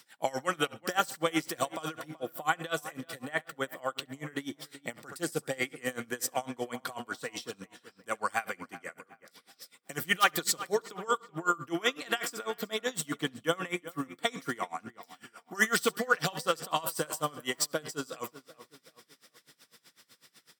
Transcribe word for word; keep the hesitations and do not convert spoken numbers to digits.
or one of the best ways to help other people find us and connect with our community and participate in this ongoing conversation that we're having together. And if you'd like to support the work we're doing at Accidental Tomatoes, you can donate through Patreon, where your support helps us to offset some of the expenses of